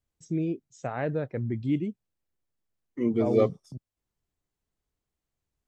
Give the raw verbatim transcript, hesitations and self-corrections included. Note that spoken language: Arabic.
اسمي سعاده كانت بتجيلي، او بالظبط.